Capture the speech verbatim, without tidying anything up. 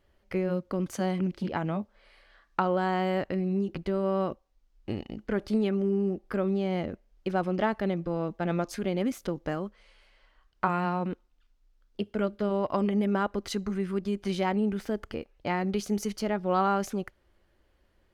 k konce hnutí ANO, ale nikdo proti němu, kromě Iva Vondráka nebo pana Matsury, nevystoupil. A i proto on nemá potřebu vyvodit žádný důsledky. Já, když jsem si včera volala s některým